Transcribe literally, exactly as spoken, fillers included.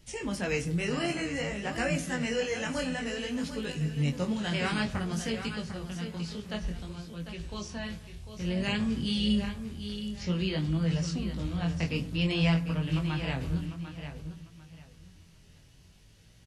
Hacemos a veces, me duele la cabeza, me duele la muela, me duele el músculo y me tomo una... Le van al farmacéutico, se van a consulta, se toman cualquier cosa, se les dan y, y se olvidan, ¿no?, del asunto, ¿no?, hasta que viene ya el problema más grave, ¿no?